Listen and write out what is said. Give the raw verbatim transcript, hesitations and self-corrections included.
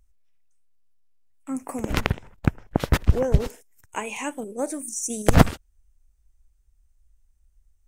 Uncommon. Well, I have a lot of these.